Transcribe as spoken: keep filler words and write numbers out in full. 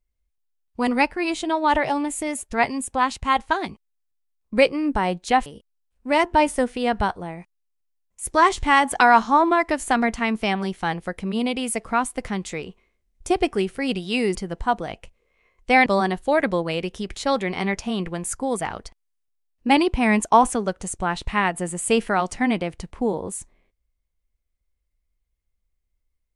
When Recreational Water Illnesses Threaten Splash Pad Fun. Written by Jeffy. Read by Sophia Butler. Splash pads are a hallmark of summertime family fun for communities across the country, typically free to use to the public. They're an affordable way to keep children entertained when school's out. Many parents also look to splash pads as a safer alternative to pools.